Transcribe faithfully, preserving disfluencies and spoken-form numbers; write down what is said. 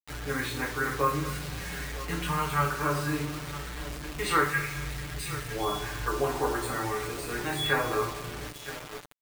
Generation that right above you. Internal draw capacity. He's right there. One, or one core return, one, I should say. Nice cow though.